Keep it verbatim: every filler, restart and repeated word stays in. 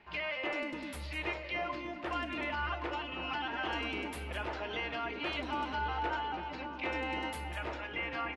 सिर के ऊपर आपन माई रखले रही हा के रखले रही